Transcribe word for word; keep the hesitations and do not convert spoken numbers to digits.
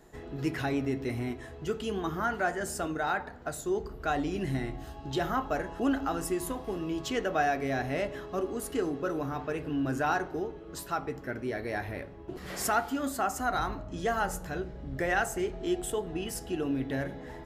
दिखाई देते हैं जो कि महान राजा सम्राट अशोक कालीन हैं, जहां पर उन अवशेषों को नीचे दबाया गया है और उसके ऊपर वहां पर एक मजार को स्थापित कर दिया गया है। साथियों, सासाराम यह स्थल गया से एक सौ बीस किलोमीटर